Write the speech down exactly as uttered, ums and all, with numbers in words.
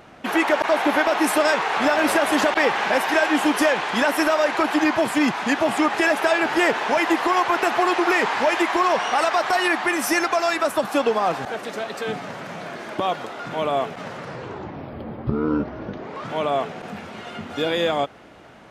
Attention ce que fait Baptiste Sorel, il a réussi à s'échapper. Est-ce qu'il a du soutien? Il a ses avants, il continue, il poursuit. Il poursuit au pied, l'extérieur, le pied. Wayne Nicolo peut-être pour le doubler. Wayne Nicolo à la bataille avec Pélissier, le ballon il va sortir, dommage. Bam, voilà. Voilà. Derrière.